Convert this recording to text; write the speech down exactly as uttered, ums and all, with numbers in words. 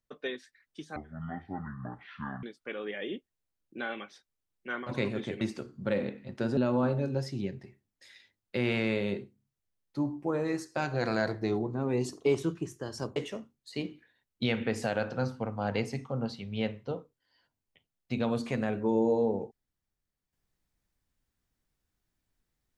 quizás Algunas animaciones. pero de ahí, nada más, nada más Ok, ok, profesional. listo, breve. Entonces la vaina es la siguiente. Eh, tú puedes agarrar de una vez eso que estás hecho, ¿sí? Y empezar a transformar ese conocimiento, digamos que en algo